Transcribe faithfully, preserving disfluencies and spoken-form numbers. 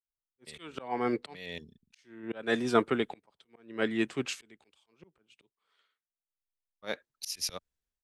Est-ce Et- que, genre, en même temps, mais tu analyses un peu les comportements animaliers et tout, et tu fais des comptes rendus ou pas du tout? ouais, c'est ça.